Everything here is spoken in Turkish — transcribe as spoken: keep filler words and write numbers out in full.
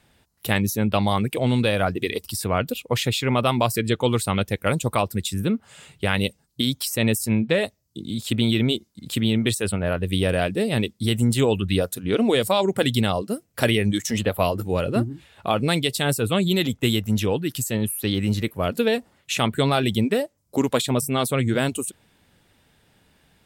kendisinin damağındaki, onun da herhalde bir etkisi vardır. O şaşırmadan bahsedecek olursam da tekrardan çok altını çizdim. Yani ilk senesinde iki bin yirmi iki bin yirmi bir sezonu herhalde Villarreal'de yani yedinci oldu diye hatırlıyorum. UEFA Avrupa Ligi'ni aldı. Kariyerinde üçüncü defa aldı bu arada. Hı hı. Ardından geçen sezon yine ligde yedinci oldu. iki sene üst üste yedincilik vardı ve Şampiyonlar Ligi'nde grup aşamasından sonra Juventus